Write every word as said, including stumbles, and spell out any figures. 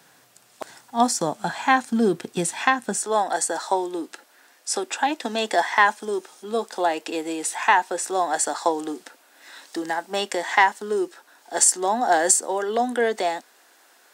Also, a half loop is half as long as a whole loop. So try to make a half loop look like it is half as long as a whole loop. Do not make a half loop as long as or longer than